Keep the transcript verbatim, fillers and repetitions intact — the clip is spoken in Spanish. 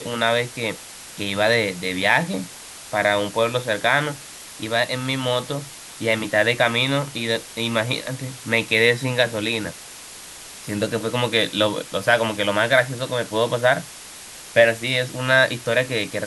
una vez que, que iba de, de viaje para un pueblo cercano, iba en mi moto y a mitad de camino, y de- imagínate, me quedé sin gasolina. Siento que fue como que lo, o sea, como que lo más gracioso que me pudo pasar, pero sí es una historia que, que